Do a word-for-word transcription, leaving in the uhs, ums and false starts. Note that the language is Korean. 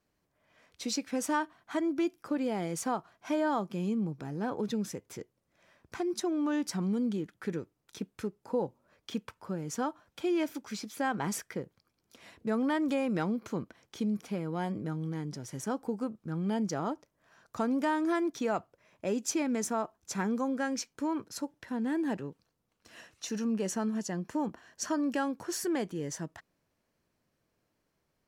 주식회사 한빛코리아에서 헤어 어게인 모발라 오 종 세트, 판촉물 전문 그룹 기프코, 기프코에서 케이에프 구십사 마스크, 명란계의 명품 김태환 명란젓에서 고급 명란젓, 건강한 기업 에이치엠에서 장건강식품 속 편한 하루, 주름 개선 화장품 선경 코스메디에서